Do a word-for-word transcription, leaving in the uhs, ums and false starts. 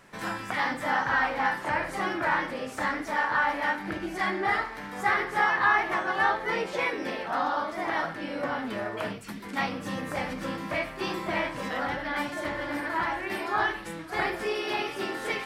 Santa, I have tarts and brandy. Santa, I have cookies and milk. Santa, I have a lovely chimney, all to help you on your way. nineteen, seventeen, fifteen, thirteen, eleven, nine, seven, and five, three, one, twenty, eighteen, sixteen.